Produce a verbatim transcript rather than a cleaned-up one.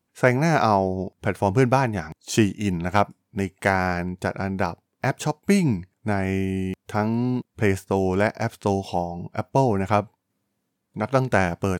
แซงหน้าเอาแพลตฟอร์มเพื่อนบ้านอย่าง Shein นะครับในการจัดอันดับแอปช้อปปิ้งในทั้ง Play Store และ App Store ของ Apple นะครับนับตั้งแต่เปิด